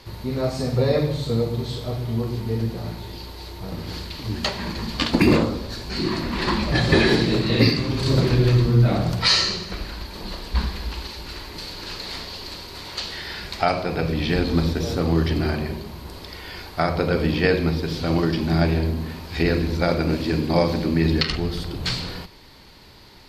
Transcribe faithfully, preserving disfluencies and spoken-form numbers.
e na Assembleia dos Santos a tua fidelidade. Amém. Ata da vigésima sessão ordinária. Ata da vigésima sessão ordinária, realizada no dia nove do mês de agosto